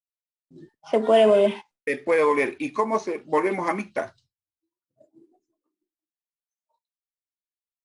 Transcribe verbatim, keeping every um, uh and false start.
Se puede volver. Se puede volver. ¿Y cómo se volvemos a mixta?